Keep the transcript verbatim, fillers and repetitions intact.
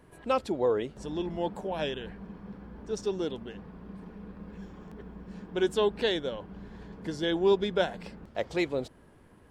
Not to worry. It's a little more quieter. Just a little bit. But it's okay, though, because they will be back. At Cleveland